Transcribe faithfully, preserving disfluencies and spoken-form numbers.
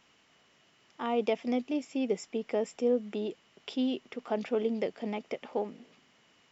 I definitely see the speakers still be key to controlling the connected home